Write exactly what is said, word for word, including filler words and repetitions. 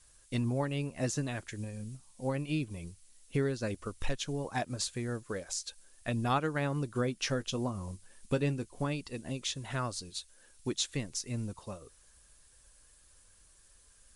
In morning as in afternoon, or in evening, here is a perpetual atmosphere of rest, and not around the great church alone, but in the quaint and ancient houses which fence in the close.